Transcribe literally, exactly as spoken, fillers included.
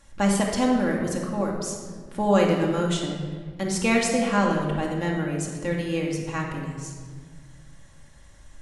By September it was a corpse, void of emotion, and scarcely hallowed by the memories of thirty years of happiness.